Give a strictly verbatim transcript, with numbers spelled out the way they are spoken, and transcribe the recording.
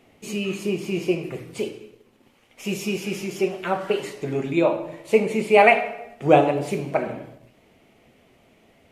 sisi sing becik, sisi-sisi sing apik sedulur liya, sing sisi elek buangen simpen.